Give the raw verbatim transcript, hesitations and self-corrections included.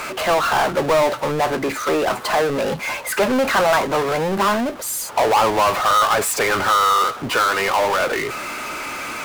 kill her, the world will never be free of Tony. It's giving me kind of like the Ring vibes. Oh, I love her. I stand her journey already.